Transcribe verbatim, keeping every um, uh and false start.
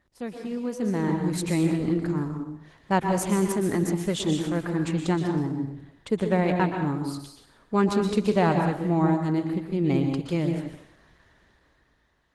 Sir Hugh was a man who strained an income that was handsome and sufficient for a country gentleman, to the very utmost, wanting to get out of it more than it could be made to give.